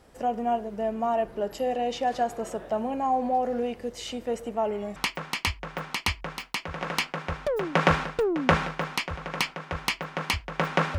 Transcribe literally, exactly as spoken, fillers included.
Extraordinar de mare plăcere și această săptămână a umorului, cât și festivalul.